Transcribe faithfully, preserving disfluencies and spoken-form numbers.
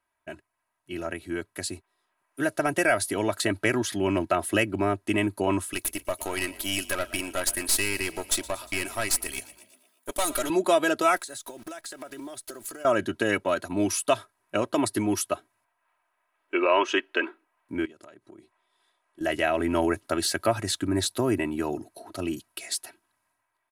Ilari hyökkäsi. Yllättävän terävästi ollakseen perusluonnoltaan flegmaattinen, konfliktipakoinen, kiiltävä pintaisten C D-boksipahvien haistelija. Ja pankanut mukaan vielä tuo X S K Black Sabbathin Master of Reality teepaita. Musta. Ehdottomasti musta. Hyvä on sitten, myyjä taipui. Läjä oli noudettavissa kahdeskymmenestoinen joulukuuta liikkeestä.